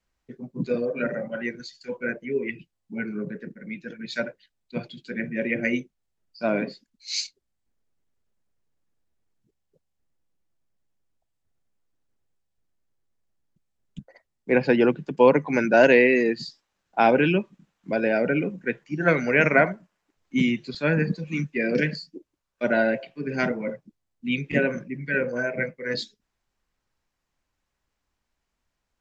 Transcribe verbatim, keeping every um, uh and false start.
el computador, la RAM valida el sistema operativo y es, bueno, lo que te permite realizar todas tus tareas diarias ahí, ¿sabes? Mira, o sea, yo lo que te puedo recomendar es ábrelo, ¿vale? Ábrelo, retira la memoria RAM y tú sabes de estos limpiadores para equipos de hardware. Limpia la, limpia la memoria RAM con eso.